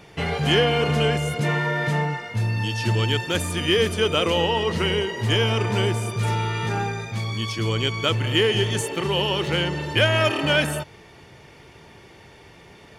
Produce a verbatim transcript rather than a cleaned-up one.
Верность. Ничего нет на свете дороже. Верность. Ничего нет добрее и строже. Верность.